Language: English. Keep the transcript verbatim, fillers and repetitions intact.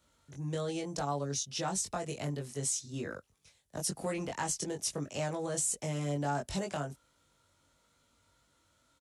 million dollars just by the end of this year. That's according to estimates from analysts and uh, Pentagon